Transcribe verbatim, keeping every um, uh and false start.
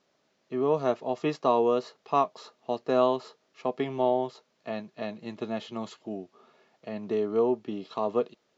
it will have office towers parks hotels shopping malls and an international school and they will be covered